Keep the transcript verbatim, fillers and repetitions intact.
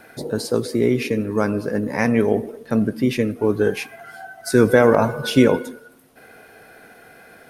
Association runs an annual competition called the Silvera Shield.